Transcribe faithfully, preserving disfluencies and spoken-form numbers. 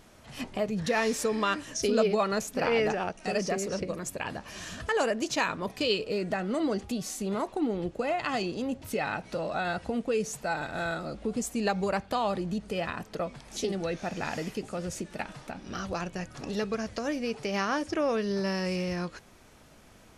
Eri già insomma sì, sulla buona strada, esatto, era già sì, sulla sì. buona strada. Allora diciamo che eh, da non moltissimo comunque hai iniziato uh, con, questa, uh, con questi laboratori di teatro. Sì. Ce ne vuoi parlare? Di che cosa si tratta? Ma guarda, i laboratori di teatro il, eh,